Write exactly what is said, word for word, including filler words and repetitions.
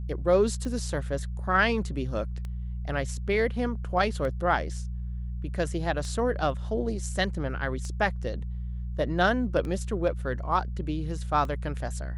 It rose to the surface, crying to be hooked, and I spared him twice or thrice, because he had a sort of holy sentiment I respected, that none but Mister Whitford ought to be his father confessor.